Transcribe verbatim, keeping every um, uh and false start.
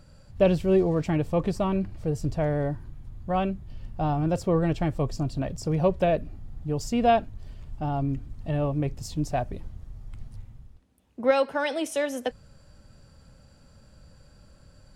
That is really what we're trying to focus on for this entire run, um, and that's what we're going to try and focus on tonight. So we hope that you'll see that, um, and it'll make the students happy. Grow currently serves as the